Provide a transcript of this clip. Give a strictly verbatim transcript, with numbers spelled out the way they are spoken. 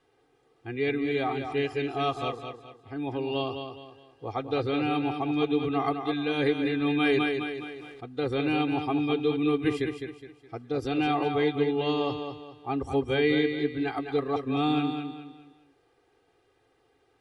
أن يروي عن شيخ آخر رحمه الله وحدثنا محمد بن عبد الله بن نمير حدثنا محمد بن بشر حدثنا عبيد الله عن خبيب بن عبد الرحمن